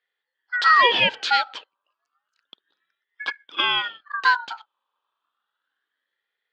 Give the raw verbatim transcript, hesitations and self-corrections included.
Do you have teeth?